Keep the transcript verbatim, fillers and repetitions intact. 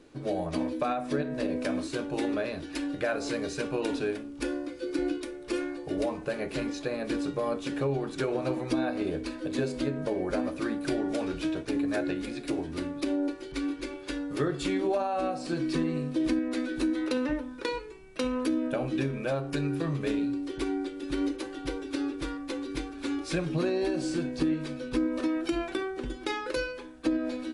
One on a five fret neck, I'm a simple man, I gotta sing a simple tune. One thing I can't stand, it's a bunch of chords going over my head. I just get bored, I'm a three chord wonder, just a picking out the easy chord blues. Virtuosity don't do nothing for me. Simplicity